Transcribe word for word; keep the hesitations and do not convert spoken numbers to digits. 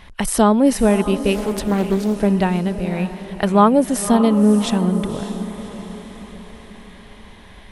I solemnly swear to be faithful to my bosom friend Diana Barry, as long as the sun and moon shall endure.